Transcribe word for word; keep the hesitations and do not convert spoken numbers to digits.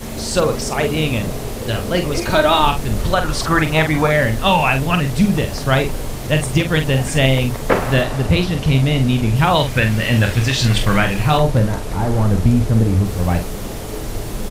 so exciting, and the leg was cut off and blood was squirting everywhere, and oh, I want to do this, right? That's different than saying that the patient came in needing help and, and the physicians provided help, and I, I want to be somebody who provides